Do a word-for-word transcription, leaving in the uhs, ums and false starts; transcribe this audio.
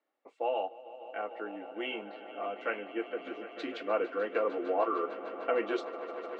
a fall after you've weaned, uh, trying to get them to teach them how to drink out of a water. I mean, just